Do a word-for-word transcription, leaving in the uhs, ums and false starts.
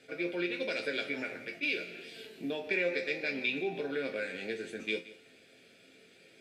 partido político para hacer la firma respectiva. No creo que tengan ningún problema para, en ese sentido.